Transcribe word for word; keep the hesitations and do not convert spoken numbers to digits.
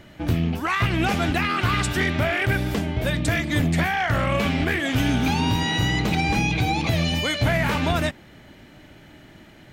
Riding up and down our street, baby, they're taking care of me and you. We pay our money.